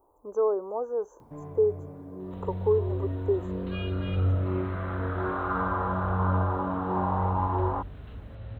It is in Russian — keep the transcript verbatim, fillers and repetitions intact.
Джой, можешь спеть какую-нибудь песню?